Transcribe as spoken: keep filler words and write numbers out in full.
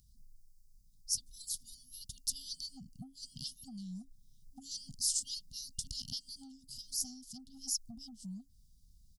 Suppose we were to turn in one avenue, run straight back to the end and lock himself into his bedroom,